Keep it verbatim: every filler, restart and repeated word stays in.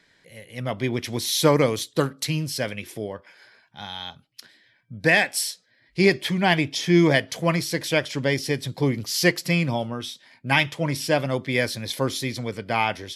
M L B, which was Soto's thirteen seventy-four. Uh, Betts, he had two ninety-two, had twenty-six extra base hits, including sixteen homers, nine twenty-seven O P S in his first season with the Dodgers.